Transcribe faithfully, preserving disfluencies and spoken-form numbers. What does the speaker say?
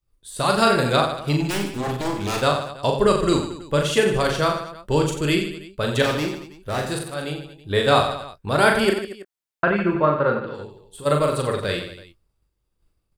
సాధారణంగా హిందీ, ఉర్దూ లేదా అప్పుడప్పుడు పర్షియన్ భాష, భోజ్పురి, పంజాబీ, రాజస్థానీ లేదా మరాఠీ భారీ రూపాంతరంతో స్వరపరచబడతాయి.